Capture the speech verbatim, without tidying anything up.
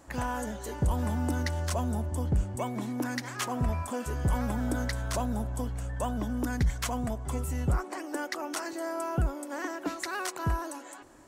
Kaya, bongongan, bongokol, bongongan, bongokol, bongongan, bongokol, bongongan, bongokol.